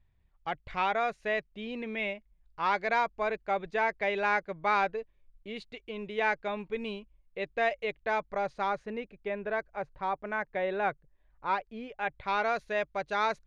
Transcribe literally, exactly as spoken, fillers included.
अठारह सए तीनमे, आगरा पर कबजा कयलाक बाद ईस्ट इण्डिया कम्पनी एतय एकटा प्रशासनिक केन्द्रक स्थापना कयलक आ ई अठारह सए पचास